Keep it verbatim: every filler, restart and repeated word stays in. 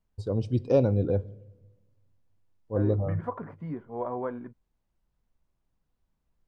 يعني مش بيتقانى من الاخر آه، مش ولا؟ بيفكر كتير، هو هو اللي